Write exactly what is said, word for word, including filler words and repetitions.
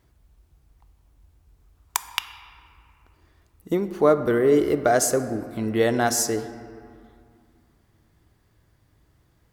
Mpuwa bere ebaasa gu ndua n'ase.